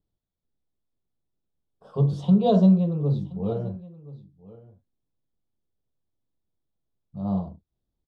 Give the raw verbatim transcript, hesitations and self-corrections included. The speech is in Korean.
그것도 생겨야 생기는 거지, 뭘. 어,